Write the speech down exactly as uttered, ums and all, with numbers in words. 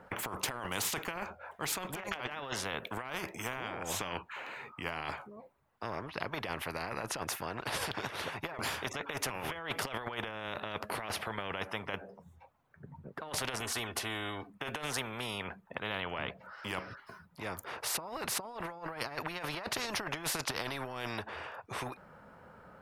for Terra Mystica or something. Yeah, that was it. Right? Yeah. Cool. So, yeah. Oh, I'm, I'd be down for that. That sounds fun. Yeah, it's a, it's a very clever way to uh, cross-promote. I think that also doesn't seem too, it doesn't seem mean in any way. Yep. Yeah. Solid, solid roll and right. I, we have yet to introduce it to anyone who